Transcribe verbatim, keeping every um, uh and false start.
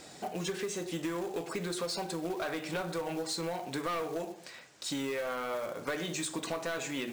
où je fais cette vidéo au prix de soixante euros avec une offre de remboursement de vingt euros qui est euh, valide jusqu'au trente et un juillet.